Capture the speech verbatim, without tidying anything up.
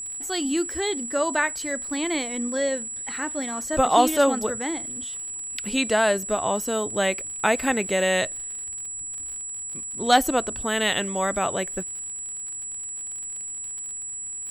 It's like you could go back to your planet and live happily and all that stuff, but, but also he just wants w- revenge. He does, but also, like, I kind of get it less about the planet and more about, like, the